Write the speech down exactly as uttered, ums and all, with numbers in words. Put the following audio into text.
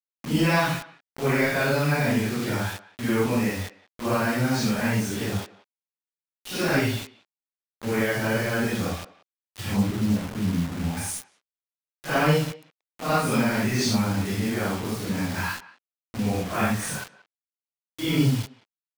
いや、俺が体の中にいるときは喜んで笑い話もないんですけど、一人俺が体から出ると基本的には海に来ます。たまにパンツの中に出てしまうなんてレベルが起こすときなんかもうパニックさ。意味